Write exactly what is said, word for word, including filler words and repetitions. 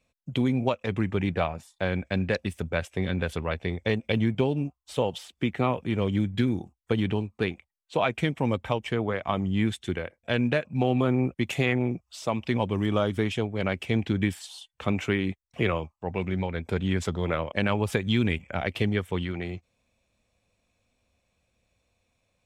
doing what everybody does, and and that is the best thing, and that's the right thing. And and you don't sort of speak out, you know, you do, but you don't think. So I came from a culture where I'm used to that. And that moment became something of a realization when I came to this country, you know, probably more than thirty years ago now. And I was at uni. I came here for uni.